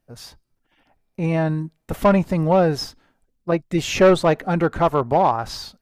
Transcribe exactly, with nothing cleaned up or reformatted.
this. And the funny thing was, like these shows like Undercover Boss